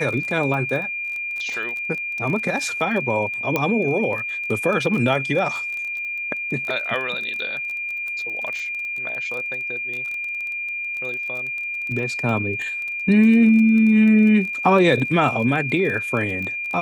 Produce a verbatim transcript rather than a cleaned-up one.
hell, he's kind of like that. It's true. I'm gonna cast Fireball. I'm, I'm gonna roar, but first I'm gonna knock you out. I, I really need to to watch Mashle. I think that'd be really fun. Best comedy. Mm, oh yeah, my oh, my dear friend.